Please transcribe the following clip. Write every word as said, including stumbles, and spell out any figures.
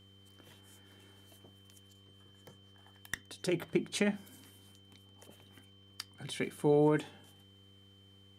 to take a picture. Very straightforward.